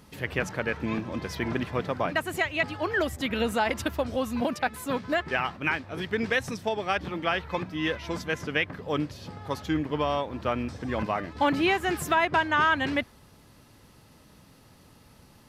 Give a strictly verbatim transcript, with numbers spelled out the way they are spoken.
Verkehrskadetten und deswegen bin ich heute dabei. Das ist ja eher die unlustigere Seite vom Rosenmontagszug, ne? Ja, nein, also ich bin bestens vorbereitet und gleich kommt die Schussweste weg und Kostüm drüber und dann bin ich am Wagen. Und hier sind zwei Bananen mit